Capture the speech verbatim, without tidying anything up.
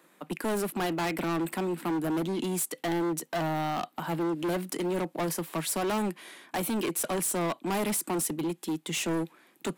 because of my background coming from the Middle East and uh, having lived in Europe also for so long, I think it's also my responsibility to show to